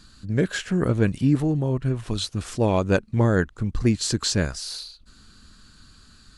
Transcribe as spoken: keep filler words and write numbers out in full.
The mixture of an evil motive was the flaw that marred complete success.